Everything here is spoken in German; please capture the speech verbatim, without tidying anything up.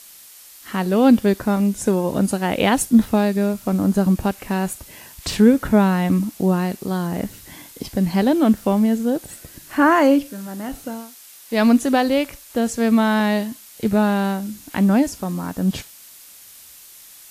Hallo und willkommen zu unserer ersten Folge von unserem Podcast True Crime Wildlife. Ich bin Helen und vor mir sitzt... Hi, ich bin Vanessa. Wir haben uns überlegt, dass wir mal über ein neues Format im